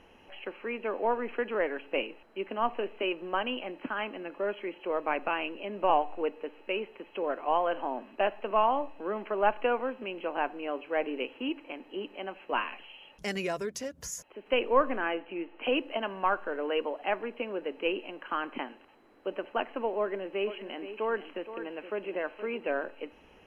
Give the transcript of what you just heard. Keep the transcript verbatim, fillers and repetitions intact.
extra freezer or refrigerator space. You can also save money and time in the grocery store by buying in bulk with the space to store it all at home. Best of all, room for leftovers means you'll have meals ready to heat and eat in a flash. Any other tips? To stay organized, use tape and a marker to label everything with a date and contents. With the flexible organization and storage system in the Frigidaire freezer, it's